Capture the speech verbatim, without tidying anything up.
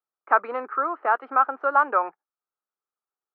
Kabinencrew fertig machen zur Landung.